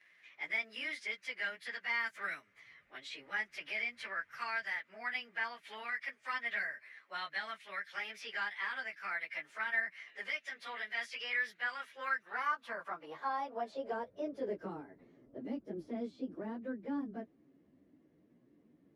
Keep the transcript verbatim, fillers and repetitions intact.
and then used it to go to the bathroom. When she went to get into her car that morning, Bellafleur confronted her. While Bellafleur claims he got out of the car to confront her, the victim told investigators Bellafleur grabbed her from behind when she got into the car. The victim says she grabbed her gun, but